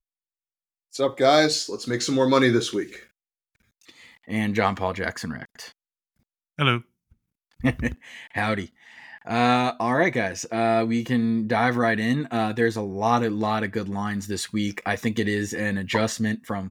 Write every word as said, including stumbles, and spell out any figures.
What's up, guys? Let's make some more money this week. And John Paul Jackson Wrecked. Hello. Howdy. Uh, all right, guys. Uh, we can dive right in. Uh, there's a lot, a lot of good lines this week. I think it is an adjustment from